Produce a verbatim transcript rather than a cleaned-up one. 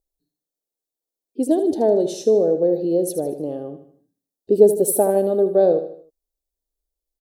He's not entirely sure where he is right now, because the sign on the road